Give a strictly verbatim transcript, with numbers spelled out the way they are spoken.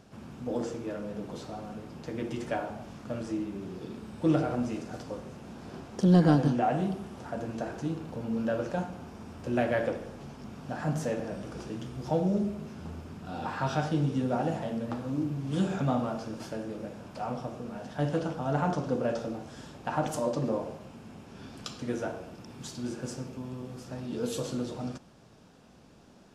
بقول في جرام يدوك صار تجديد كا كمزي كلها كمزي هتدخل تلاقى العلي حد من تحتي كم من دبلكا تلاقى قبل لحد سيرها بكتير وخو حقيقي نجيب عليه حين بزح حمامات الفاز جبل تعال خف معي خايف تخ على حد تقبل يدخلها لحد صوت له تجزع مستبز حسب سي الصوص اللي زخنت